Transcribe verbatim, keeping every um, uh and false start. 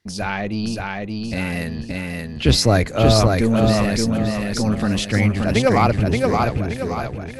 anxiety, anxiety, and and just like just uh, like doing uh, this, doing this, going in front of strangers. I think a lot of people. I think a lot of people.